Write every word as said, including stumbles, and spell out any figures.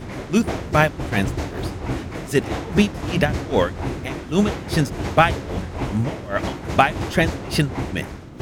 Lutheran Bible Translators. Visit L B T dot org and Illuminations Bible for more on the Bible translation movement.